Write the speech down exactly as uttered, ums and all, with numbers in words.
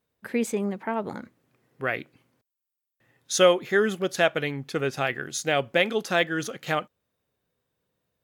increasing the problem. Right. So here's what's happening to the tigers. Now, Bengal tigers account